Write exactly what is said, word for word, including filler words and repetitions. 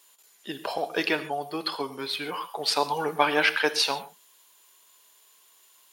Il prend également d'autres mesures concernant le mariage chrétien.